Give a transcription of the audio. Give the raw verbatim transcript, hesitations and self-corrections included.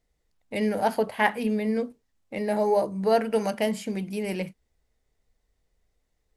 انه اخد حقي منه، ان هو برضه ما كانش مديني